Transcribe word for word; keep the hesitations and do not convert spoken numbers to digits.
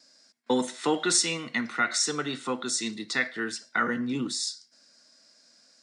Both focusing and proximity focusing detectors are in use.